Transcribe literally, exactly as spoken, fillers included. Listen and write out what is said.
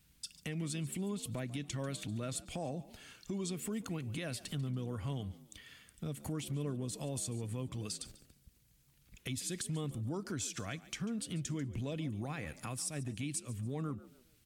and was influenced by guitarist Les Paul, who was a frequent guest in the Miller home. Of course, Miller was also a vocalist. A six-month workers' strike turns into a bloody riot outside the gates of Warner